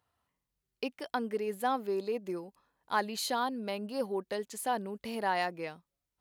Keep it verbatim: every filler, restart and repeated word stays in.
ਇਕ ਅੰਗਰੇਜ਼ਾਂ ਵੇਲੇ ਦਿਓ ਆਲੀਸ਼ਾਨ ਮਹਿੰਗੇ ਹੋਟਲ ਚ ਸਾਨੂੰ ਠਹਿਰਾਇਆ ਗਿਆ.